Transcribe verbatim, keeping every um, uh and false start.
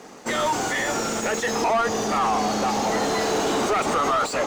Go, man. Touch it hard. Oh, not hard. Thrust reverse it.